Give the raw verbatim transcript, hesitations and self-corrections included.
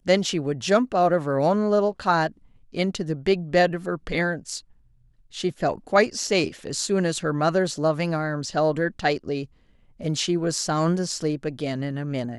Then she would jump out of her own little cot into the big bed of her parents. She felt quite safe as soon as her mother's loving arms held her tightly, and she was sound asleep again in a minute.